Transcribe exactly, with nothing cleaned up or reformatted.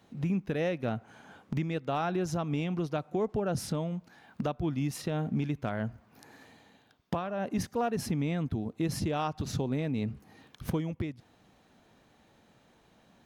de entrega de medalhas a membros da corporação da Polícia Militar. Para esclarecimento, esse ato solene foi um pedido